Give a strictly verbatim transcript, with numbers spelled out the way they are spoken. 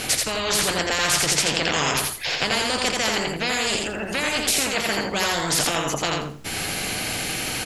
exposed when the mask is taken off. And I look at them in very, very two different realms of, of